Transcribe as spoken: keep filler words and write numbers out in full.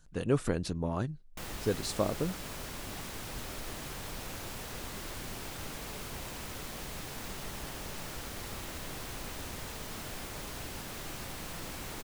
"They're no friends of mine," said his father.